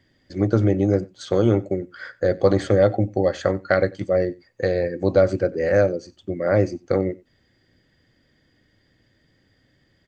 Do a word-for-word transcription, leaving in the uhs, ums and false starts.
muitas meninas sonham com, é, podem sonhar com, pô, achar um cara que vai é, mudar a vida delas e tudo mais. Então,